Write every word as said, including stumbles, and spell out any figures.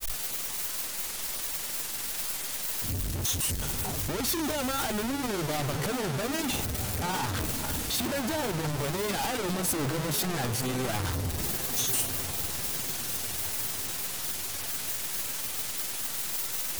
wasu dama alumini ba ba kano bane a'a shi dan jihar Gombe ne a arewa maso gabashin Najeriya.